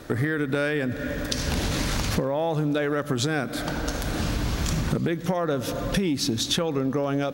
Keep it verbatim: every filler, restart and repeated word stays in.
are here today and for all whom they represent. A big part of peace is children growing up